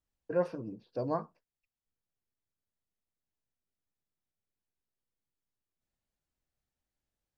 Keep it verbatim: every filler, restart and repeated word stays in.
في المجتمع.